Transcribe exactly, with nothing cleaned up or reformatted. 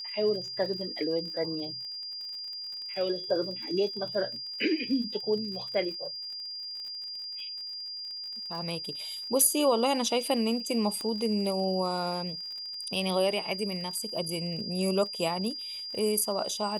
احاول استخدم الوان تانية، احاول استخدم حاجات مثلا تكون مختلفة. فهماكي. بصي والله انا شايفه ان انت المفروض انه آه، يعني غيري عادي من نفسك ادي نيو لوك يعني، إيه سواء شعر